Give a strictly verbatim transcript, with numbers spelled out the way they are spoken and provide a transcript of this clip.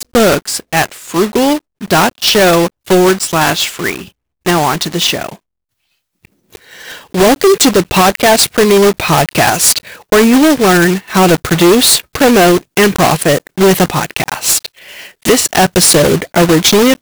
books at frugal.show forward slash free. Now on to the show. Welcome to the Podcastpreneur Podcast, where you will learn how to produce, promote, and profit with a podcast. This episode originally